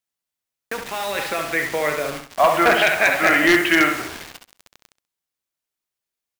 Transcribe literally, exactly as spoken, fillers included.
He'll polish something for them. I'll do, I'll do a YouTube